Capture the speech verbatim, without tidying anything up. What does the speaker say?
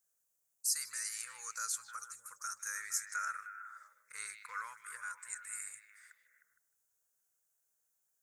Sí, Medellín y Bogotá son parte importante de visitar eh, Colombia. Tiene